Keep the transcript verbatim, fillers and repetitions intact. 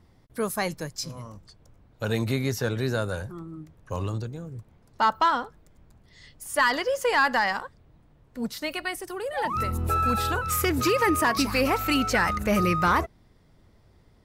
Profile तो अच्छी है, पर इनकी की सैलरी ज्यादा है, प्रॉब्लम तो नहीं होगी? पापा सैलरी से याद आया, पूछने के पैसे थोड़ी ना लगते, पूछ लो। सिर्फ जीवन साथी पे है फ्री चैट, पहले बात